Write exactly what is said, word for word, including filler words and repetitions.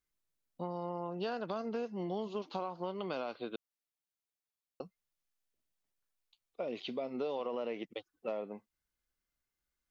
Aa, yani ben de Munzur taraflarını merak ediyorum. Belki ben de oralara gitmek isterdim.